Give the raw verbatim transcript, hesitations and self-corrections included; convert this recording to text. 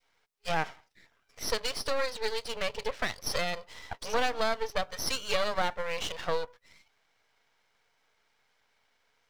Yeah. So these stories really do make a difference. And what I love is that the C E O of Operation Hope